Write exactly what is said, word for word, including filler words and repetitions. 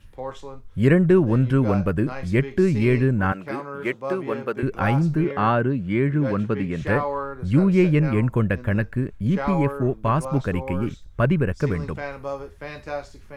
இரண்டு ஒன்று ஒன்பது எட்டு ஏழு நான்கு எட்டு ஒன்பது ஐந்து ஆறு ஏழு ஒன்பது என்ற யூஏஎன் எண் கொண்ட கணக்கு இபிஎஃப்ஓ பாஸ்புக் அறிக்கையை பதிவிறக்க வேண்டும்.